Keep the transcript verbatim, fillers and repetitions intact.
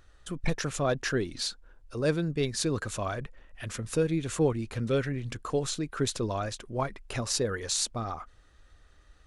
were petrified trees, eleven being silicified, and from thirty to forty converted into coarsely crystallized white calcareous spar.